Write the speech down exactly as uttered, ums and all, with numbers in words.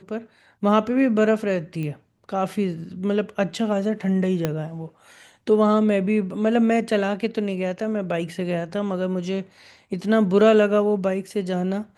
पर वहाँ पे भी बर्फ़ रहती है काफ़ी, मतलब अच्छा खासा ठंडा ही जगह है वो। तो वहाँ मैं भी मतलब मैं चला के तो नहीं गया था, मैं बाइक से गया था, मगर मुझे इतना बुरा लगा वो बाइक से जाना।